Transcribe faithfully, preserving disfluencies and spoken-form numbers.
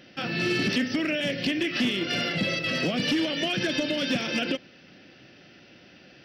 Kithure Kindiki wakiwa moja kwa moja na